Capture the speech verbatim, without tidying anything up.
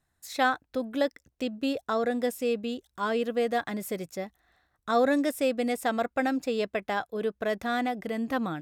ഷാ തുഗ്ലക്ക് തിബ്ബി ഔറംഗസേബി ആയുർവേദ അനുസരിച്ച്, ഔറംഗസേബിന് സമർപ്പണം ചെയ്യപ്പെട്ട ഒരു പ്രധാന ഗ്രന്ഥമാൺ.